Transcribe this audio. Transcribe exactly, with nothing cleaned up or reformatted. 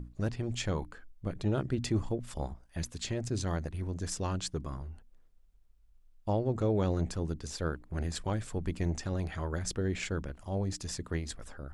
Let him choke, but do not be too hopeful, as the chances are that he will dislodge the bone. All will go well until the dessert, when his wife will begin telling how raspberry sherbet always disagrees with her.